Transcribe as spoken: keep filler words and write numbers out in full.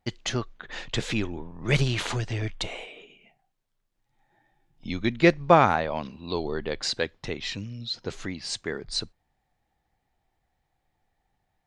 it took to feel ready for their day. You could get by on lowered expectations, the free spirit supposed.